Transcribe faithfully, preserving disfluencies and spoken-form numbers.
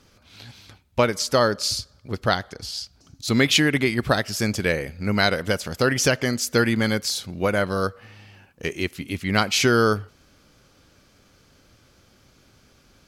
But it starts with practice. So make sure to get your practice in today, no matter if that's for thirty seconds, thirty minutes, whatever. If if you're not sure,